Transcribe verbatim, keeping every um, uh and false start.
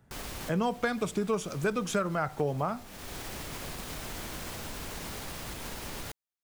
Ενώ ο πέμπτος τίτλος δεν τον ξέρουμε ακόμα.